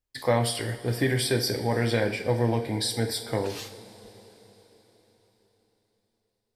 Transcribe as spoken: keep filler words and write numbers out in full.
Gloucester. The theater sits at water's edge, overlooking Smith's Cove.